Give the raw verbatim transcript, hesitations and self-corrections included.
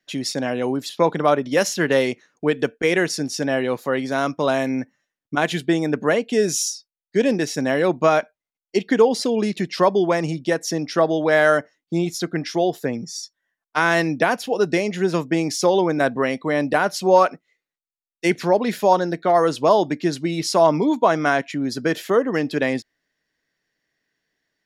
juice scenario. We've spoken about it yesterday with the Pedersen scenario, for example, and Matthews being in the break is good in this scenario, but it could also lead to trouble when he gets in trouble where he needs to control things. And that's what the danger is of being solo in that breakaway, and that's what they probably fought in the car as well, because we saw a move by Matthews a bit further into days.